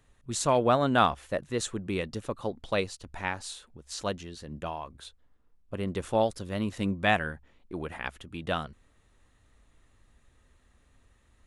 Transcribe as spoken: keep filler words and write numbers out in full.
We saw well enough that this would be a difficult place to pass with sledges and dogs, but in default of anything better, it would have to be done.